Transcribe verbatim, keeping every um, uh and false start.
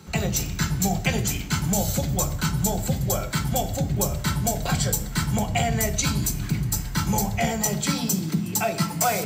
Energy, more energy, more footwork, more footwork, more footwork, more passion, more energy, more energy. Oi, oi.